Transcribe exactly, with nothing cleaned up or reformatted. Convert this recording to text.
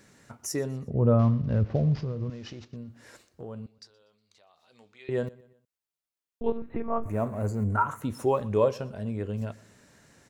Aktien oder äh, Fonds oder so eine Geschichten und äh, ja, Immobilien. Großes Thema. Wir haben also nach wie vor in Deutschland eine geringe